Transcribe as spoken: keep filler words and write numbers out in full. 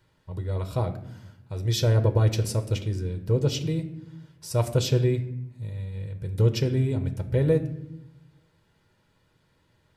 או בגלל החג. אז מי שהיה בבית של סבתא שלי זה דודה שלי, סבתא שלי, בן דוד שלי, המטפלת,